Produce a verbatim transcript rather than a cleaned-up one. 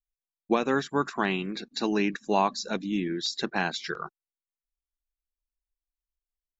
Wethers were trained to lead flocks of ewes to pasture.